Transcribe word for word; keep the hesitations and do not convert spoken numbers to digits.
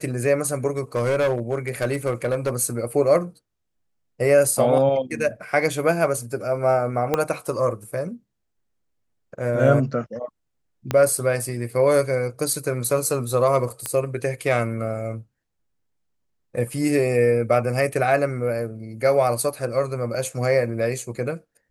اللي زي مثلا برج القاهرة وبرج خليفة والكلام ده، بس بيبقى فوق الأرض. هي الصومعة دي اه، كده حاجة شبهها، بس بتبقى مع- معمولة تحت الأرض، فاهم؟ آه. فهمتك. بس بقى يا سيدي، فهو ك- قصة المسلسل بصراحة باختصار بتحكي عن آه، في آه، بعد نهاية العالم، آه، الجو على سطح الأرض ما بقاش مهيأ للعيش وكده.